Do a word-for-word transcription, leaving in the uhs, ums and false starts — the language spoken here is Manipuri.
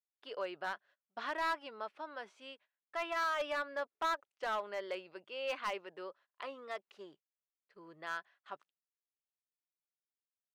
ꯀꯤ ꯑꯣꯏꯕ ꯚꯥꯔꯥꯒꯤ ꯃꯐꯝ ꯑꯁꯤ ꯀꯌꯥ ꯌꯥꯝꯅ ꯄꯥꯛ ꯆꯥꯎꯅ ꯂꯩꯕꯒꯦ ꯍꯥꯏꯕꯗꯨ ꯑꯩ ꯉꯛꯈꯤ꯫ ꯊꯨꯅ